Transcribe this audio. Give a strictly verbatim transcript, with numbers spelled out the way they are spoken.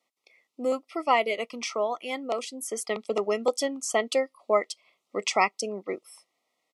Moog provided a control and motion system for the Wimbledon centre court retracting roof.